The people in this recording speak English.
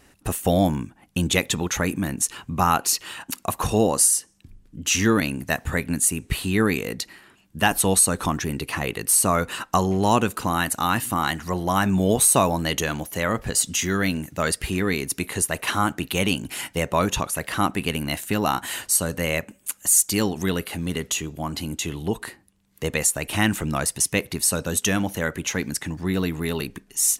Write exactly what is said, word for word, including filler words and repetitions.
perform injectable treatments. But of course, during that pregnancy period, that's also contraindicated. So a lot of clients, I find, rely more so on their dermal therapist during those periods because they can't be getting their Botox, they can't be getting their filler. So they're still really committed to wanting to look their best they can from those perspectives. So those dermal therapy treatments can really, really